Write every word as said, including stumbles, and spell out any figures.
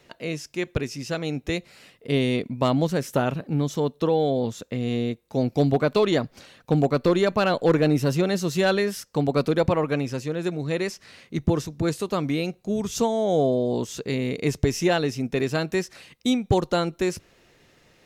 es que precisamente eh, vamos a estar nosotros eh, con convocatoria, convocatoria para organizaciones sociales, convocatoria para organizaciones de mujeres y por supuesto también cursos eh, especiales, interesantes, importantes